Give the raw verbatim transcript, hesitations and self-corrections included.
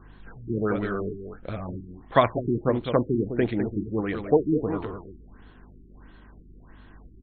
whether we're um, processing from something and thinking this is really important, whether